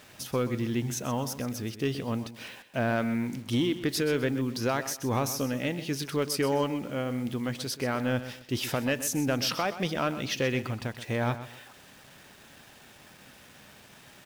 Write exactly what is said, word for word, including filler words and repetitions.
Folge die Links aus, ganz wichtig. Und ähm, geh bitte, wenn du sagst, du hast so eine ähnliche Situation, ähm, du möchtest gerne dich vernetzen, dann schreib mich an, ich stelle den Kontakt her.